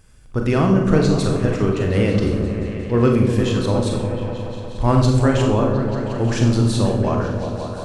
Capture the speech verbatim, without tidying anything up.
But the omnipresence of heterogeneity, or living fishes also, ponds of fresh water, oceans of salt water,